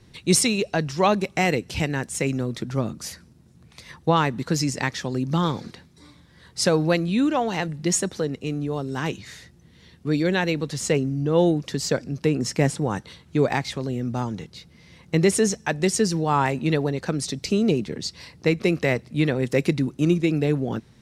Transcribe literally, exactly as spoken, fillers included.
You see, a drug addict cannot say no to drugs. Why? Because he's actually bound. So when you don't have discipline in your life, where you're not able to say no to certain things, guess what? You're actually in bondage. And this is uh, this is why, you know, when it comes to teenagers, they think that, you know, if they could do anything they want,